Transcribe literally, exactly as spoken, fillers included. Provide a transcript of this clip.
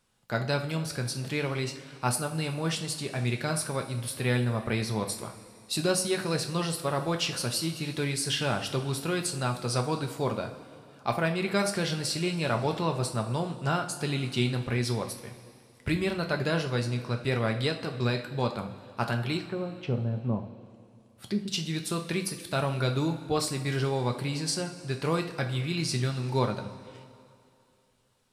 когда в нем сконцентрировались основные мощности американского индустриального производства. Сюда съехалось множество рабочих со всей территории США, чтобы устроиться на автозаводы Форда. Афроамериканское же население работало в основном на сталелитейном производстве. Примерно тогда же возникла первая гетто Black Bottom, от английского «черное дно». В тысяча девятьсот тридцать втором году, после биржевого кризиса, Детройт объявили зеленым городом.